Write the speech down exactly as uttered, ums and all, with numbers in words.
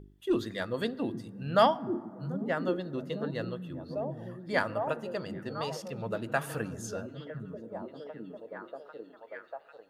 Chiusi, li hanno venduti? No, non li hanno venduti e non li hanno chiusi. Li hanno praticamente messi in modalità freeze.